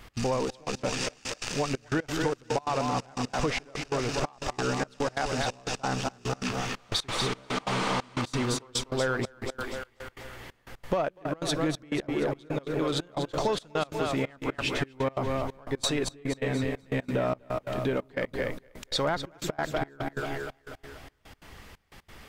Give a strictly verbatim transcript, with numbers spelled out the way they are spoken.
Boy, I was wanting to drift toward the bottom. I'm pushing toward the top here, and that's what happens a lot of times on D C reverse polarity. But it runs a good speed. It was, in the, it was, it was close enough with the amperage to uh, I could see it digging in, and uh, it did okay. okay. So after the fact here,